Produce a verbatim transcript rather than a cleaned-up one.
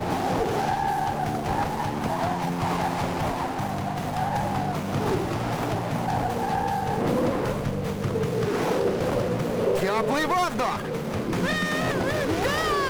Теплый воздух!